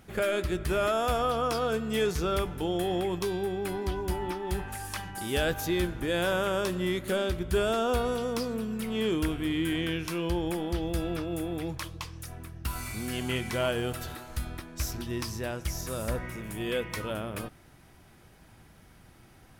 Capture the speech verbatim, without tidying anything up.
Когда не забуду я тебя, никогда не увижу. Не мигают, слезятся от ветра.